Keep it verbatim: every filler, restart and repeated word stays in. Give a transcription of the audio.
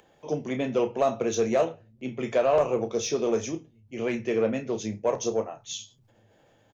El compliment del pla empresarial implicarà la revocació de l'ajut i reintegrament dels imports abonats.